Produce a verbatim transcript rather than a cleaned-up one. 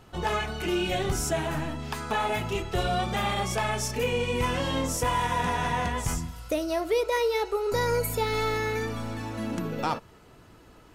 Da criança, para que todas as crianças tenham vida em abundância.